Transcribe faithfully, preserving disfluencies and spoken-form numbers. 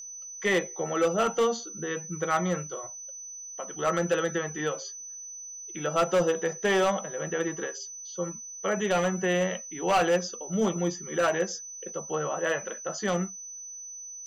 que como los datos de entrenamiento, particularmente el veinte veintidós, y los datos de testeo, el veinte veintitrés, son prácticamente iguales o muy muy similares, esto puede variar entre estación,